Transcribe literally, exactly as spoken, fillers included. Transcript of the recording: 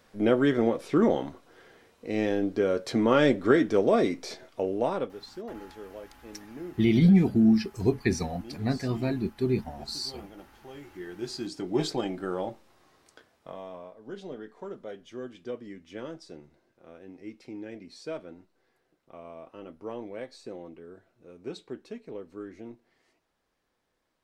Never even went through them. And uh, to my great delight, a lot of the cylinders are like in new. Les lignes rouges représentent l'intervalle de tolérance. This is the Whistling Girl, uh, originally recorded by George W. Johnson uh, in eighteen ninety-seven uh, on a brown wax cylinder. Uh, this particular version